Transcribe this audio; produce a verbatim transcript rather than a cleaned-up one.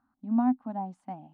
You mark what I say.